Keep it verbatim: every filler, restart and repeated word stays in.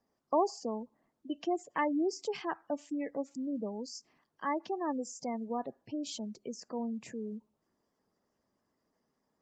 Also, because I used to have a fear of needles, I can understand what a patient is going through.